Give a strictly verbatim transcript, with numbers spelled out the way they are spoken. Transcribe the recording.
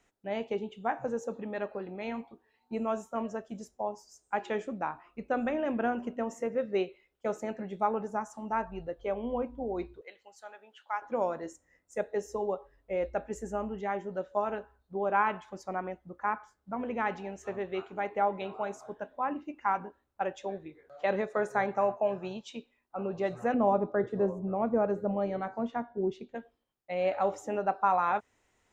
né, que a gente vai fazer seu primeiro acolhimento e nós estamos aqui dispostos a te ajudar. E também lembrando que tem o C V V, que é o Centro de Valorização da Vida, que é um oito oito, ele funciona vinte e quatro horas. Se a pessoa está é, precisando de ajuda fora do horário de funcionamento do CAPS, dá uma ligadinha no C V V que vai ter alguém com a escuta qualificada para te ouvir. Quero reforçar então o convite no dia dezenove, a partir das nove horas da manhã, na Concha Acústica, é, a Oficina da Palavra.